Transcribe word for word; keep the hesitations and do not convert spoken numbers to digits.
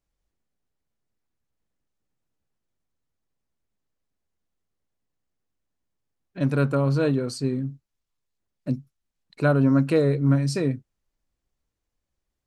Entre todos ellos, sí. En- claro, yo me quedé, me, sí.